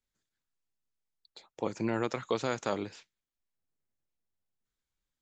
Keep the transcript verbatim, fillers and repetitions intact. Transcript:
Puedes tener otras cosas estables.